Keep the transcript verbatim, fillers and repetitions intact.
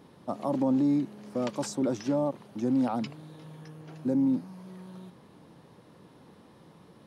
أرض لي فقصوا الأشجار جميعا، لم